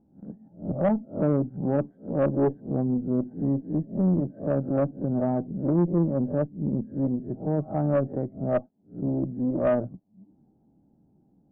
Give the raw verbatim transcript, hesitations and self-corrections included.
After watched progress from the three system, it had left and right blinking and testing its ability for final takeoff to the air.